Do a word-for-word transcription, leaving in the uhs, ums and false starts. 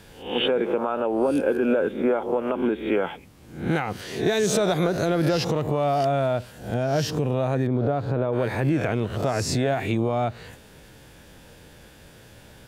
مشاركة معنا والأدلاء السياح والنقل السياحي. نعم، يعني أستاذ أحمد أنا بدي أشكرك وأشكر هذه المداخلة والحديث عن القطاع السياحي و